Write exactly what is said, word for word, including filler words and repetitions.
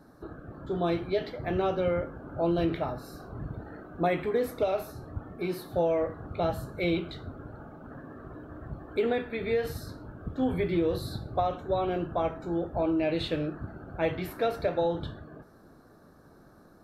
to my yet another online class. My today's class is for class eight. In my previous two videos, part one and part two on narration, I discussed about